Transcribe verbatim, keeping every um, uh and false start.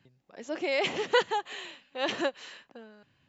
but it's okay